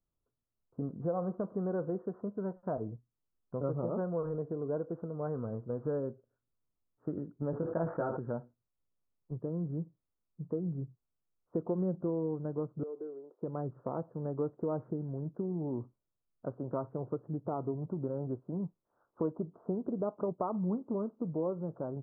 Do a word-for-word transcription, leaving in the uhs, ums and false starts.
Que geralmente na primeira vez você sempre vai cair. Então você sempre Aham. vai morrer naquele lugar e depois você não morre mais. Mas é. Você começa a ficar chato já. Entendi. Entendi. Você comentou o negócio do Elden Ring ser mais fácil, um negócio que eu achei muito, assim, que eu achei um facilitador muito grande, assim, foi que sempre dá pra upar muito antes do boss, né, cara?